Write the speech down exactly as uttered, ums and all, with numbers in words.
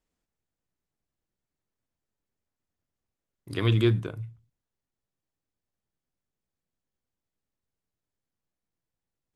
جميل جدا.